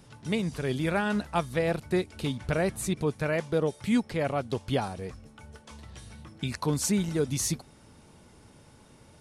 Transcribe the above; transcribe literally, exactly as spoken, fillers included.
mentre l'Iran avverte che i prezzi potrebbero più che raddoppiare. Il Consiglio di sicurezza